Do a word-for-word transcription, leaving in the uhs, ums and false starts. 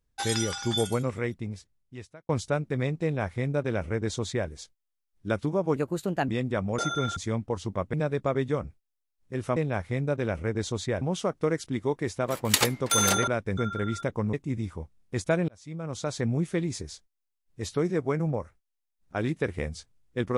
serie obtuvo buenos ratings y está constantemente en la agenda de las redes sociales. La tuba Boyocuston también llamó éxito en su sesión por su papel de pabellón. El famoso en la agenda de las redes sociales. El famoso actor explicó que estaba contento con el éxito en su entrevista con Net y dijo: estar en la cima nos hace muy felices. Estoy de buen humor. Ali Tergens, el